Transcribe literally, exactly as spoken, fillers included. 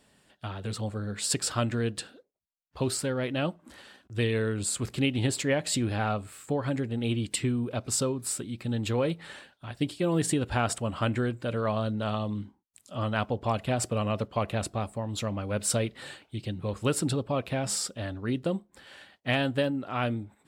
Uh, there's over six hundred posts there right now. There's, with Canadian History X, you have four hundred eighty-two episodes that you can enjoy. I think you can only see the past one hundred that are on um, on Apple Podcasts, but on other podcast platforms or on my website, you can both listen to the podcasts and read them. And then I'm